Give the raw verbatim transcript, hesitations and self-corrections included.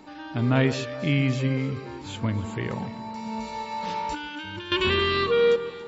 A nice, easy swing feel.